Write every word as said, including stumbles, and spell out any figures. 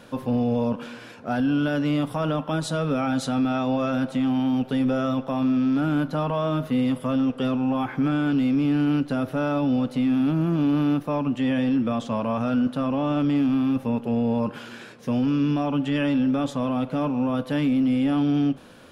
غفور الذي خلق سبع سماوات طباقا ما ترى في خلق الرحمن من تفاوت فارجع البصر هل ترى من فطور ثم ارجع البصر كرتين ينقلب